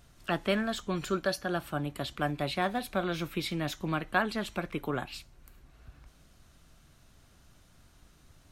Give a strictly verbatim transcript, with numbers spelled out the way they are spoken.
Atén les consultes telefòniques plantejades per les oficines comarcals i els particulars.